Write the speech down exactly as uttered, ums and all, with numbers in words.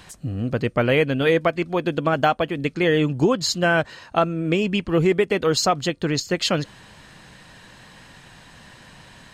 Hmm, pati pala yan. Ano? Eh, pati po ito mga dapat yung declare yung goods na um, may be prohibited or subject to restrictions.